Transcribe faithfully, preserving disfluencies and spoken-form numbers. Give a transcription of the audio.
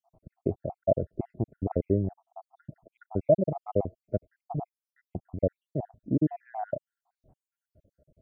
и составить песни с выражением жанра, и